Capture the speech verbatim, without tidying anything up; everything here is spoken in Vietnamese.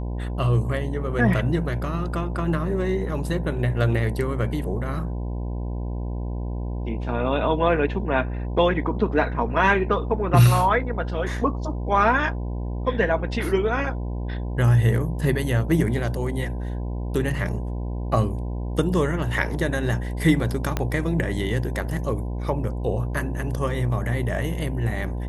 Ừ, khoan, nhưng mà bình tĩnh, nhưng mà có có có nói với ông sếp lần nào lần nào chưa về cái vụ đó? Thì trời ơi ông ơi, nói chung là tôi thì cũng thuộc dạng thảo mai thì tôi cũng không còn dám nói, nhưng mà trời ơi, bức xúc quá, không thể nào mà chịu được nữa. Rồi, hiểu. Thì bây giờ ví dụ như là tôi nha, tôi nói thẳng. Ừ, tính tôi rất là thẳng, cho nên là khi mà tôi có một cái vấn đề gì á, tôi cảm thấy ừ không được, ủa anh anh thuê em vào đây để em làm